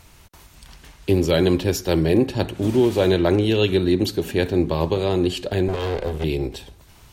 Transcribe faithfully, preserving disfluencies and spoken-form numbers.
In seinem Testament hat Udo seine langjährige Lebensgefährtin Barbara nicht einmal erwähnt.